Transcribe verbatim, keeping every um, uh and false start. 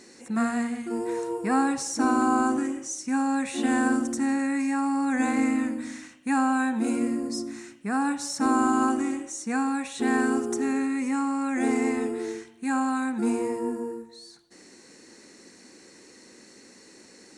Mine, your solace, your shelter, your air, your muse, your solace, your shelter, your air, your muse.